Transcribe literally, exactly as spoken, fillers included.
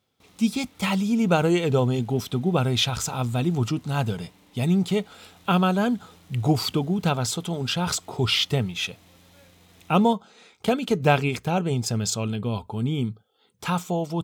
دیگه دلیلی برای ادامه گفتگو برای شخص اولی وجود نداره. یعنی اینکه عملاً گفتگو توسط اون شخص کشته میشه. اما کمی که دقیق تر به این سه مثال نگاه کنیم، تفاوت